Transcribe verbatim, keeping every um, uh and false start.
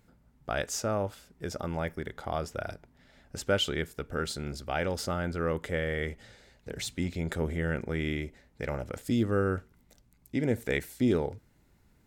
by itself is unlikely to cause that, especially if the person's vital signs are okay, they're speaking coherently, they don't have a fever. Even if they feel